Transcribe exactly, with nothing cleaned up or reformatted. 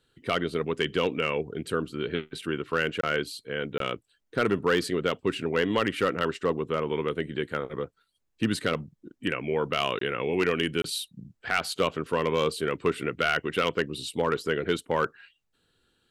cognizant of what they don't know in terms of the history of the franchise and uh, kind of embracing without pushing away. Marty Schottenheimer struggled with that a little bit. I think he did kind of a, he was kind of, you know, more about, you know, well, we don't need this past stuff in front of us, you know, pushing it back, which I don't think was the smartest thing on his part.